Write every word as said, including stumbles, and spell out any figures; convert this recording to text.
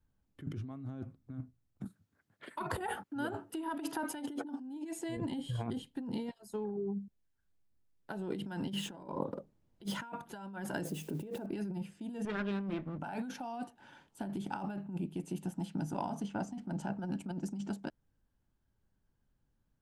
Typisch Mann halt, ne? Okay, ne? Die habe ich tatsächlich noch nie gesehen. Ich, ja. ich bin eher so, also ich meine, ich schaue, ich habe damals, als ich studiert habe, irrsinnig viele Serien nebenbei geschaut. Seit ich arbeiten gehe, geht sich das nicht mehr so aus. Ich weiß nicht, mein Zeitmanagement ist nicht das Beste.